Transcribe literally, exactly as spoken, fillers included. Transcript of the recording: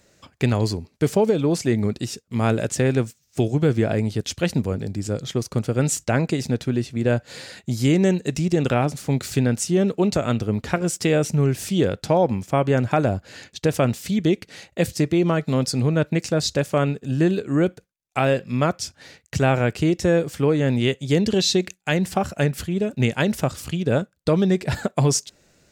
Genauso. Bevor wir loslegen und ich mal erzähle, worüber wir eigentlich jetzt sprechen wollen in dieser Schlusskonferenz, danke ich natürlich wieder jenen, die den Rasenfunk finanzieren, unter anderem Charisteas null vier, Torben, Fabian Haller, Stefan Fiebig, F C B Mike neunzehnhundert, Niklas Stefan, Lil Rip, Al-Matt, Clara Kete, Florian Jendrischik, Einfach ein Frieder, nee, Einfach Frieder, Dominik aus